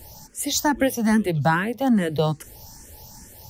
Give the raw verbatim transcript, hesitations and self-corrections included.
Si shta presidenti Biden do të